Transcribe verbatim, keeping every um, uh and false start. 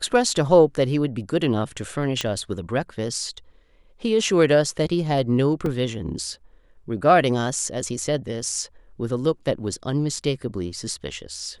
expressed a hope that he would be good enough to furnish us with a breakfast, he assured us that he had no provisions, regarding us, as he said this, with a look that was unmistakably suspicious.